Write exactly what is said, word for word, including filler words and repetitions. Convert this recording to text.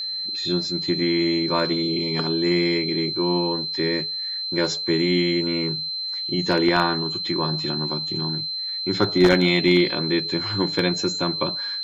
si sono sentiti i vari Allegri, Conte, Gasperini, Italiano, tutti quanti l'hanno fatti i nomi. Infatti i Ranieri hanno detto in una conferenza stampa